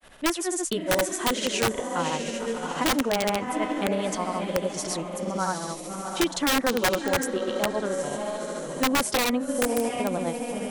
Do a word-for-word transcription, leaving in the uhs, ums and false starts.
Mistress Eagles had a shrewd eye. Having glanced at any intimidated street smile, she turned her look towards the elder girl, who was standing full in the limit.